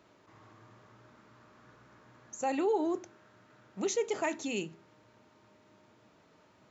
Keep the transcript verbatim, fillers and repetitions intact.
салют вышлите хоккей